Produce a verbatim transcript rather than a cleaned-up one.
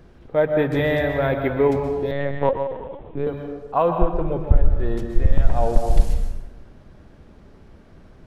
Practice, then when I get real, then for, then I was doing some more practice, then I'll